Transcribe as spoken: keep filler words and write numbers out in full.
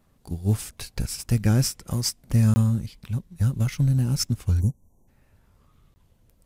Gruft, das ist der Geist aus der, ich glaube, ja, war schon in der ersten Folge.